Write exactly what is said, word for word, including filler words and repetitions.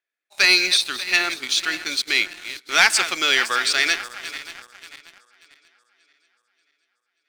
things through him who strengthens me. That's a familiar verse, ain't it?